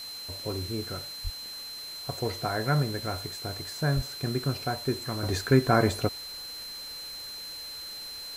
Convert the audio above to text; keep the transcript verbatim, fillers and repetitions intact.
a polyhedra. A force diagram in the graphic static sense can be constructed from a discrete Aristotelian